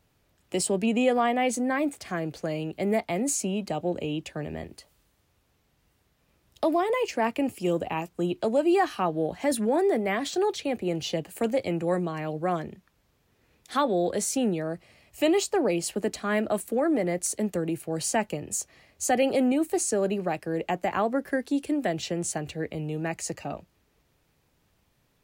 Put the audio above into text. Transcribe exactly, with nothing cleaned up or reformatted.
This will be the Illini's ninth time playing in the N C double A tournament. Illini track and field athlete Olivia Howell has won the national championship for the indoor mile run. Howell, a senior, finished the race with a time of four minutes and thirty-four seconds, setting a new facility record at the Albuquerque Convention Center in New Mexico.